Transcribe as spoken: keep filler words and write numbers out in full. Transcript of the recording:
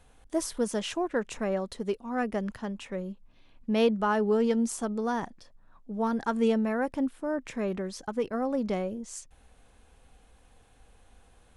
This was a shorter trail to the Oregon country, made by William Sublette, one of the American fur traders of the early days.